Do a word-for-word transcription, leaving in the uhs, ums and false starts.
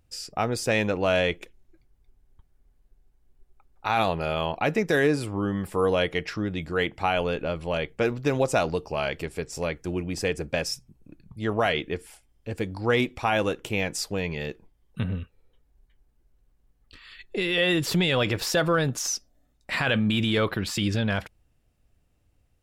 I'm just saying that, like, I don't know. I think there is room for like a truly great pilot of like, but then what's that look like? If it's like, would we say it's a best? You're right. If if a great pilot can't swing it, mm-hmm. it's to me like if Severance had a mediocre season after